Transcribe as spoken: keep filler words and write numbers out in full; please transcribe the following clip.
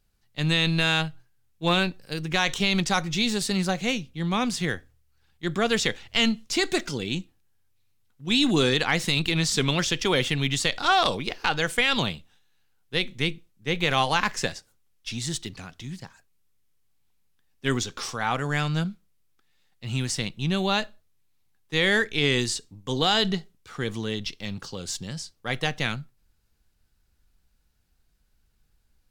And then uh, one uh, the guy came and talked to Jesus, and he's like, hey, your mom's here. Your brother's here. And typically, we would, I think, in a similar situation, we just say, oh, yeah, they're family. They, they, they get all access. Jesus did not do that. There was a crowd around them, and he was saying, you know what? There is blood privilege and closeness. Write that down.